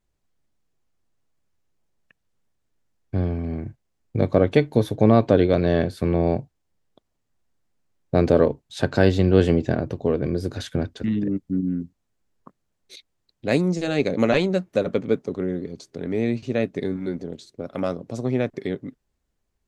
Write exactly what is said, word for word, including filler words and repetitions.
うん。だから結構そこのあたりがね、その、なんだろう、社会人路地みたいなところで難しくなっちゃって。うん。うん。ライン じゃないから、まあ ライン だったらペペペッと送れるけど、ちょっとね、メール開いてうんぬんっていうのはちょっと、あ、まあ、パソコン開いて、